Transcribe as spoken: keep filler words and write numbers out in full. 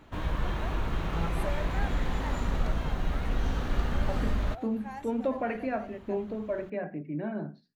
तुम तुम तो पढ़ के आती तुम तो पढ़ के आती थी ना।